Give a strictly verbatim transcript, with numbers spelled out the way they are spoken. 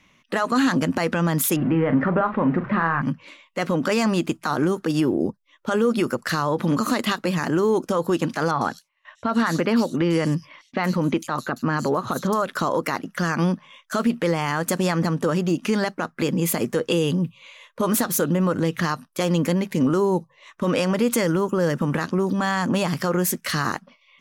เราก็ห่างกันไปประมาณสี่เดือนเขาบล็อกผมทุกทางแต่ผมก็ยังมีติดต่อลูกไปอยู่พอลูกอยู่กับเขาผมก็คอยทักไปหาลูกโทรคุยกันตลอดพอผ่านไปได้หกเดือนแฟนผมติดต่อกลับมาบอกว่าขอโทษขอโอกาสอีกครั้งเขาผิดไปแล้วจะพยายามทำตัวให้ดีขึ้นและปรับเปลี่ยนนิสัยตัวเองผมสับสนไปหมดเลยครับใจหนึ่งก็นึกถึงลูกผมเองไม่ได้เจอลูกเลยผมรักลูกมากไม่อยากให้เขารู้สึกขาด